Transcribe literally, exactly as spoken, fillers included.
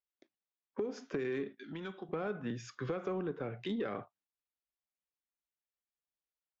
Poste min okupadis kvazaŭ letargia.